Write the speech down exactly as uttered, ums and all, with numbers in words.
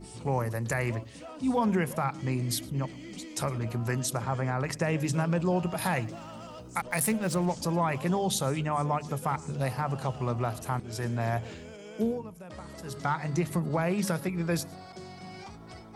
Floyd and David. You wonder if that means you're not totally convinced for having Alex Davies in that middle order, but hey, I think there's a lot to like. And also, you know, I like the fact that they have a couple of left-handers in there. All of their batters bat in different ways. I think that there's